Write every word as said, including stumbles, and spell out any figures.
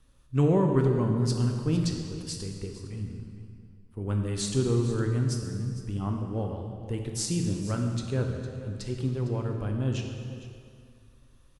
Nor were the Romans unacquainted with the state they were in, for when they stood over against them beyond the wall, they could see them running together and taking their water by measure.